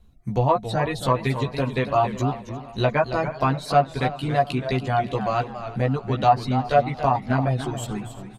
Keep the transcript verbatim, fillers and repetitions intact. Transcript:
ਬਹੁਤ ਸਾਰੇ ਸੌਦੇ ਜਿੱਤਣ ਦੇ ਬਾਵਜੂਦ ਲਗਾਤਾਰ ਪੰਜ ਸਾਲ ਤਰੱਕੀ ਨਾ ਕੀਤੇ ਜਾਣ ਤੋਂ ਬਾਅਦ ਮੈਨੂੰ ਉਦਾਸੀਨਤਾ ਦੀ ਭਾਵਨਾ ਮਹਿਸੂਸ ਹੋਈ।